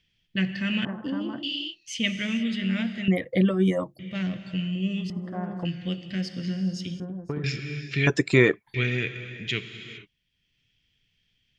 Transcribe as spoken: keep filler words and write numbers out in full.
la cama, La cama. y siempre me funcionaba tener el oído ocupado con música, con podcast, cosas así. Pues fíjate que, pues, yo